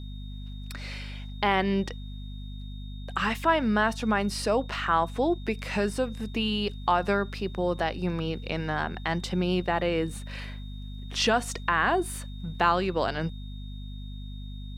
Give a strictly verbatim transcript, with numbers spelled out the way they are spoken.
And I find masterminds so powerful because of the other people that you meet in them. And to me, that is just as valuable and